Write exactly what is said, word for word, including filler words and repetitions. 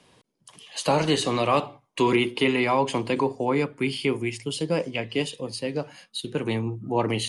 Stardis on ratturid, kelle jaoks on tegu hooaja põhivõistlusega ja kes on seega supervormis.